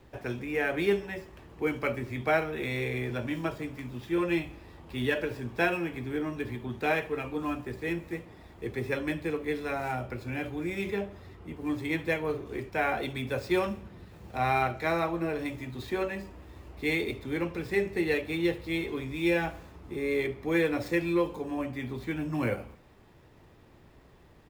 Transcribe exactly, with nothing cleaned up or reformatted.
Hasta el día viernes pueden participar eh, las mismas instituciones que ya presentaron y que tuvieron dificultades con algunos antecedentes, especialmente lo que es la personalidad jurídica, y por consiguiente hago esta invitación a cada una de las instituciones que estuvieron presentes y a aquellas que hoy día eh, pueden hacerlo como instituciones nuevas.